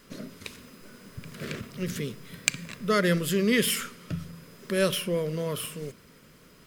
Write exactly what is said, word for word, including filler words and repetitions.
Enfim, daremos início. Peço ao nosso